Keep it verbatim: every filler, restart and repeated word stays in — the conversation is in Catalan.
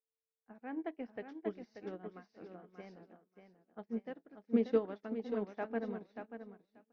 Arran d'aquesta exposició de masses del gènere, els intèrprets més joves van començar per emergir.